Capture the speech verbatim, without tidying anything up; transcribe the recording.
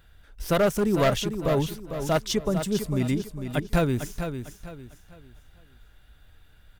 सरासरी वार्षिक पाऊस सातशे पंचवीस मिली अठ्ठावीस.